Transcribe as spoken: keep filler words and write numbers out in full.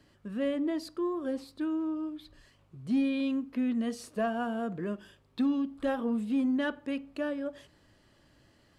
Venescu restus, dinc inestable, tutta rovina peccaio.